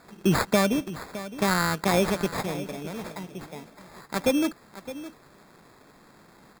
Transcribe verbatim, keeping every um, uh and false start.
històric que, que és aquest centre, no? Aquí està. Aquest, aquest